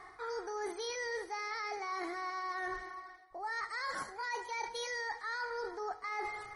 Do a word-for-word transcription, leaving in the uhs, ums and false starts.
الأرض زلزالها وأخرجت الأرض